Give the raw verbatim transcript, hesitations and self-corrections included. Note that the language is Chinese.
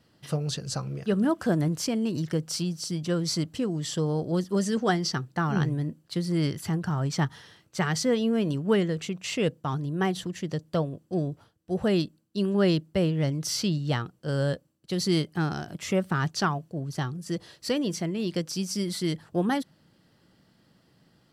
风险上面。有没有可能建立一个机制，就是譬如说我我只是忽然想到了、嗯、你们就是参考一下，假设因为你为了去确保你卖出去的动物不会因为被人弃养而就是呃缺乏照顾这样子，所以你成立一个机制，是我卖